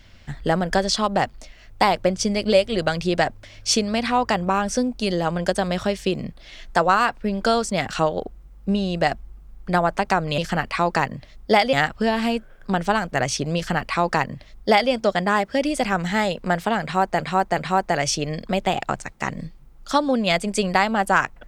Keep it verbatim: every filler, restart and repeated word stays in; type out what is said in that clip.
แล้วมันก็จะชอบแบบแตกเป็นชิ้นเล็กๆหรือบางทีแบบชิ้นไม่เท่ากันบ้างซึ่งกินแล้วมันก็จะไม่ค่อยฟินแต่ว่า Pringles เนี่ยเขามีแบบนวัตกรรมนี้ขนาดเท่ากันและเรียงเพื่อให้มันฝรั่งแต่ละชิ้นมีขนาดเท่ากันและเรียงตัวกันได้เพื่อที่จะทำให้มันฝรั่งทอดแต่ทอดแต่ทอดแต่ละชิ้นไม่แตกออกจากกันข้อมูลเนี้ยจริงๆได้มาจาก